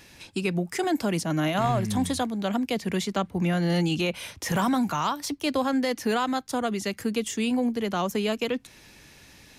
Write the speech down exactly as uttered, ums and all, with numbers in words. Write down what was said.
이게 모큐멘터리잖아요. 음. 청취자분들 함께 들으시다 보면은 이게 드라마인가 싶기도 한데 드라마처럼 이제 그게 주인공들이 나와서 이야기를